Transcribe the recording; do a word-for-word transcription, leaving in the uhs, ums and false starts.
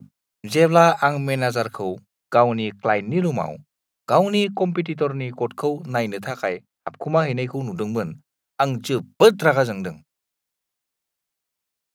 जेब्ला आं मेनेजारखौ गावनि क्लाइन्टनि रुमाव गावनि कम्पिटिटरनि क'टखौ नायनो थाखाय हाबखुमाहैनायखौ नुदोंमोन, आं जोबोद रागा जोंदों।